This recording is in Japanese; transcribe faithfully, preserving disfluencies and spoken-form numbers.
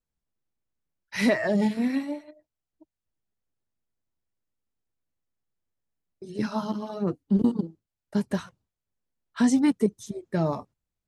へえ。いやー、うん。だって、初めて聞いた。